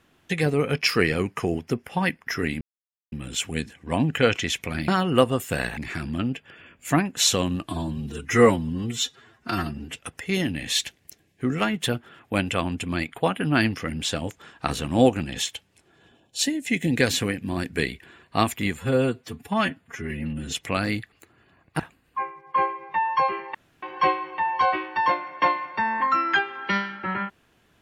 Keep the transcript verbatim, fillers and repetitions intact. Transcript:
together a trio called the Pipe Dreamers, with Ron Curtis playing Our Love Affair in Hammond, Frank Sun on the drums, and a pianist, who later went on to make quite a name for himself as an organist. See if you can guess who it might be after you've heard the Pipe Dreamers play